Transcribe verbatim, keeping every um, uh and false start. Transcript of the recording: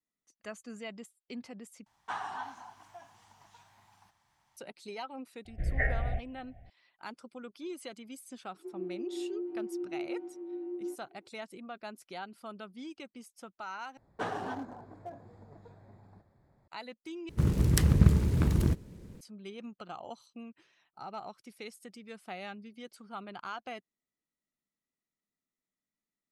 dass du sehr dis- interdisziplinär... Zur Erklärung für die Zuhörerinnen, Anthropologie ist ja die Wissenschaft vom Menschen, ganz breit. Ich sa- erkläre es immer ganz gern von der Wiege bis zur Bahre. Alle Dinge zum Leben brauchen, aber auch die Feste, die wir feiern, wie wir zusammenarbeiten.